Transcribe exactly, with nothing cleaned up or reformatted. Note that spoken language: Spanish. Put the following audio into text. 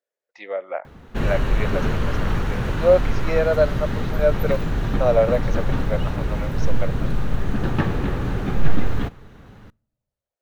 la, la acudir las películas. Yo quisiera darle una oportunidad, pero no, la verdad que esa película no, no me gustó para nada.